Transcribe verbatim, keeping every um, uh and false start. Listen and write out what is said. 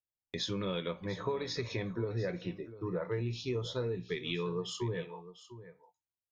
Es uno de los mejores ejemplos de arquitectura religiosa del período suevo.